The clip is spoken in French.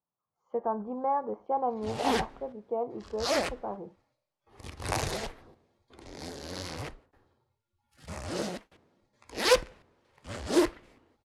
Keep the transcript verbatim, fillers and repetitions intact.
C'est un dimère de cyanamide à partir duquel il peut être préparé.